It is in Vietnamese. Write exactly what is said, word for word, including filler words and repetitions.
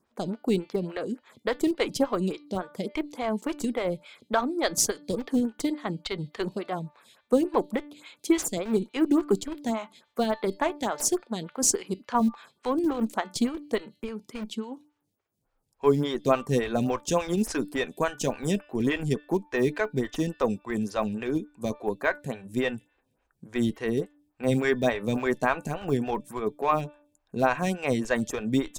Thẩm quyền dòng nữ đã chuẩn bị cho hội nghị toàn thể tiếp theo với chủ đề đón nhận sự tổn thương trên hành trình Thượng Hội đồng, với mục đích chia sẻ những yếu đuối của chúng ta và để tái tạo sức mạnh của sự hiệp thông vốn luôn phản chiếu tình yêu Thiên Chúa. Hội nghị toàn thể là một trong những sự kiện quan trọng nhất của Liên hiệp Quốc tế các bề trên tổng quyền dòng nữ và của các thành viên. Vì thế, ngày mười bảy và mười tám tháng mười một vừa qua là hai ngày dành chuẩn bị